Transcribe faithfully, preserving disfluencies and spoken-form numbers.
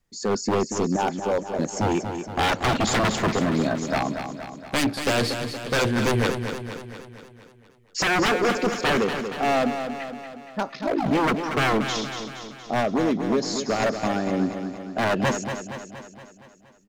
Associates in Nashville, Tennessee. Uh, thank you so much for joining us, Dom. Thanks, guys. Pleasure to be here. So let's get started. Um, how, how do you approach uh, really risk stratifying uh, this